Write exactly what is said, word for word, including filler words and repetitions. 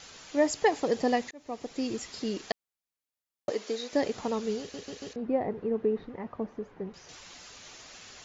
Respect for intellectual property is key in digital economy, media and innovation ecosystems.